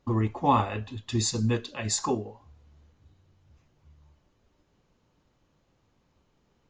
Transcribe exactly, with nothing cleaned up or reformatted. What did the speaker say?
You are required to submit a score.